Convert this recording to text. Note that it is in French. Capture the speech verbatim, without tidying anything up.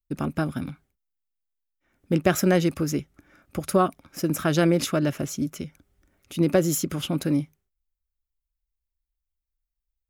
ne parle pas vraiment. Mais le personnage est posé. Pour toi, ce ne sera jamais le choix de la facilité. Tu n'es pas ici pour chantonner.